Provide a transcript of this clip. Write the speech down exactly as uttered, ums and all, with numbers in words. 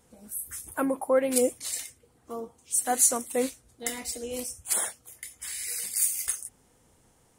I'm recording it. Oh. So that's something. That actually is.